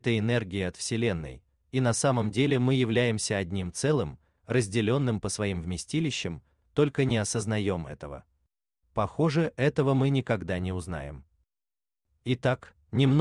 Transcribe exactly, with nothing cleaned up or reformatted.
это энергия от Вселенной, и на самом деле мы являемся одним целым, разделенным по своим вместилищам, только не осознаем этого. Похоже, этого мы никогда не узнаем. Итак, немного